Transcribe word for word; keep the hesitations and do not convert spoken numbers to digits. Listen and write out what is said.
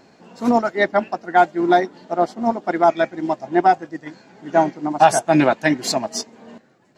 सुनौलो एफएम पत्रकारज्यूलाई र सुनौलो परिवारलाई पनि म धन्यवाद दिँदै बिदा हुन्छु। नमस्कार। धन्यवाद। Thank you so much.